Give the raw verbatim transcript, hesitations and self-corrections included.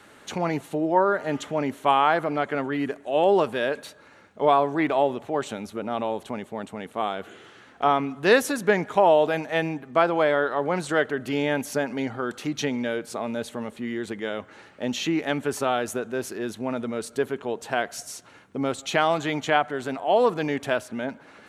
twenty-four and twenty-five. I'm not going to read all of it. Well, I'll read all the portions, but not all of twenty-four and twenty-five. Um, this has been called, and, and by the way, our, our women's director, Deanne, sent me her teaching notes on this from a few years ago, and she emphasized that this is one of the most difficult texts, the most challenging chapters in all of the New Testament,